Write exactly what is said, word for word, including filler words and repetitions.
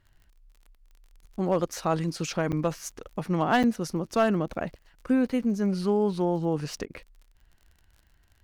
um eure Zahl hinzuschreiben. Was ist auf Nummer eins, was ist Nummer zwei, Nummer drei. Prioritäten sind so, so, so wichtig.